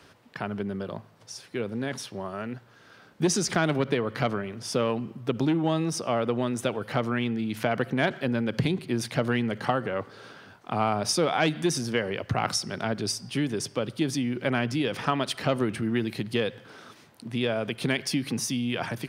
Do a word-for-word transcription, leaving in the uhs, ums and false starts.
kind of in the middle. So if you go to the next one, this is kind of what they were covering. So the blue ones are the ones that were covering the fabric net, and then the pink is covering the cargo. Uh, so I, this is very approximate. I just drew this, but it gives you an idea of how much coverage we really could get. The, uh, the Connect two can see, I think